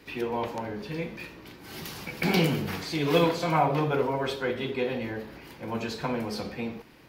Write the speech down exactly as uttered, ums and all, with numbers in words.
Peel off all your tape. See, a little, somehow a little bit of overspray did get in here, and we'll just come in with some paint.